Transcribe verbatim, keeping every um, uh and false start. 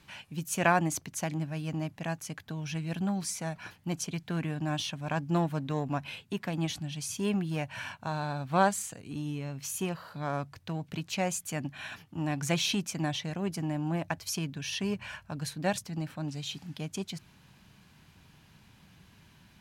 ветераны специальной военной операции, кто уже вернулся на территорию нашего родного дома, и, конечно же, семьи вас и всех, кто причастен к защите нашей Родины. Мы от всей души, Государственный фонд «Защитники Отечества».